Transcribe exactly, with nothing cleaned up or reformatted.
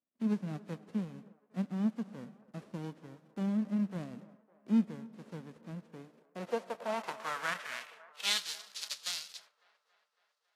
He was now fifteen, an officer, a soldier, born and bred, eager to serve his country, and just appointed for a regiment.